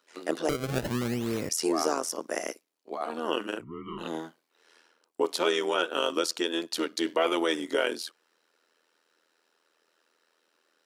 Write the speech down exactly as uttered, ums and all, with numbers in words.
and played with her for many years. He wow. was also bad. Wow. Right on, man. Right on. Uh, well, tell you what, uh, let's get into it, dude. By the way, you guys,